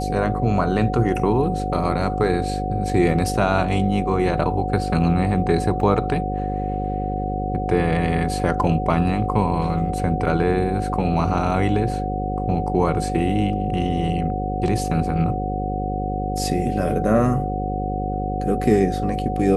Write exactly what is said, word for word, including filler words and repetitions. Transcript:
eran como más lentos y rudos. Ahora pues, si bien está Íñigo y Araujo que están de ese porte, te- se acompañan con centrales como más hábiles, como Cubarsí y Christensen, ¿no? Sí, la verdad, creo que es un equipo